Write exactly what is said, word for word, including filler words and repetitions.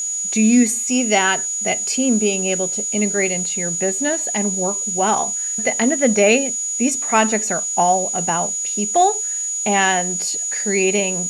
do you see that that team being able to integrate into your business and work well? At the end of the day, these projects are all about people and creating